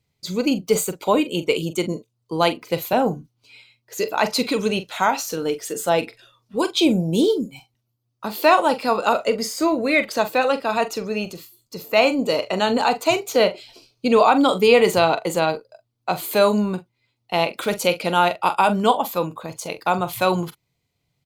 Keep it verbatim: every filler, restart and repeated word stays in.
was really disappointed that he didn't like the film, because I took it really personally, because it's like, what do you mean? I felt like I, I, it was so weird, because I felt like I had to really def- defend it. And I, I tend to, you know, I'm not there as a as a, a film uh, critic, and I, I, I'm not a film critic. I'm a film